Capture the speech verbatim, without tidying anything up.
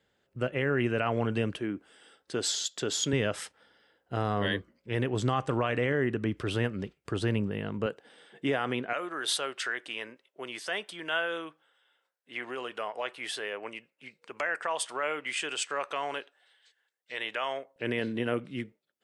the area that I wanted them to to to sniff, um, right. and it was not the right area to be presenting presenting them. But yeah, I mean, odor is so tricky, and when you think you know, you really don't. Like you said, when you, you the bear crossed the road, you should have struck on it, and you don't. And then you know you